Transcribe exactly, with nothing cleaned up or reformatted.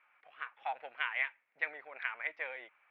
พอหาของผมหายอ่ะยังมีคนหามาให้เจออีก